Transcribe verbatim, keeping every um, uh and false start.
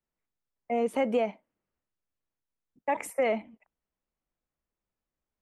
Ee, sedye. Taksi.